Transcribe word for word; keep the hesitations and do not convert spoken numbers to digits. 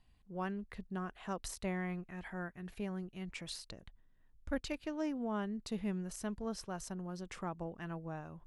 One could not help staring at her and feeling interested, particularly one to whom the simplest lesson was a trouble and a woe.